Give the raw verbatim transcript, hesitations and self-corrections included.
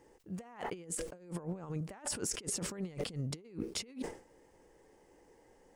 That is overwhelming. That's what schizophrenia can do to you.